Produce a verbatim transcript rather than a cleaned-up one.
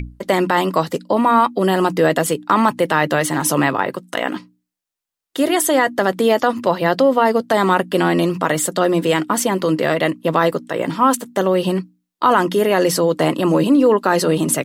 eteenpäin kohti omaa unelmatyötäsi ammattitaitoisena somevaikuttajana. Kirjassa jaettava tieto pohjautuu vaikuttajamarkkinoinnin parissa toimivien asiantuntijoiden ja vaikuttajien haastatteluihin, alan kirjallisuuteen ja muihin julkaisuihin sekä